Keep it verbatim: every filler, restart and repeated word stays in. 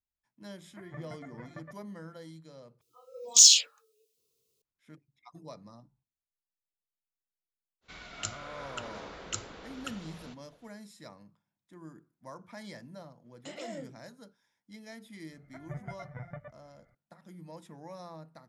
那是要有一个专门儿的一个是场馆吗？哦，哎，那你怎么忽然想就是玩儿攀岩呢？我觉得女孩子应该去，比如说，呃，打个羽毛球儿啊，打